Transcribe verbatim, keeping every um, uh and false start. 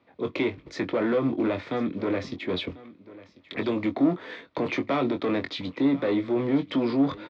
Ok, c'est toi l'homme ou la femme de la situation. Et donc du coup, quand tu parles de ton activité, bah, il vaut mieux toujours